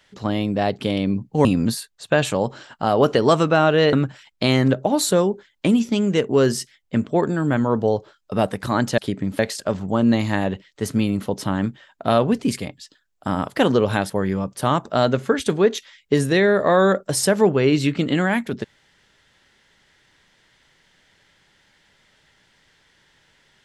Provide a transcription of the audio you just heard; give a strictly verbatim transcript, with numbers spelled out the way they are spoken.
playing that game or games special, uh, what they love about it, and also anything that was important or memorable about the context, keeping fixed of when they had this meaningful time uh, with these games. Uh, I've got a little house for you up top. Uh, the first of which is there are uh, several ways you can interact with it.